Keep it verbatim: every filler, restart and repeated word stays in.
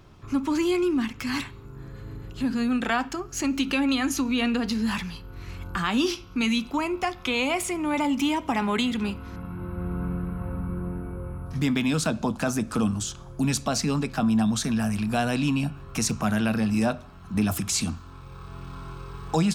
No podía ni marcar. Luego de un rato sentí que venían subiendo a ayudarme. Ahí me di cuenta que ese no era el día para morirme. Bienvenidos al podcast de Cronos, un espacio donde caminamos en la delgada línea que separa la realidad de la ficción. Hoy